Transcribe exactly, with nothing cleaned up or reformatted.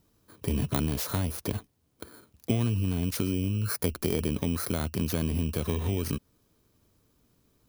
den er Gannes reichte. Ohne hineinzusehen, steckte er den Umschlag in seine hintere Hosen.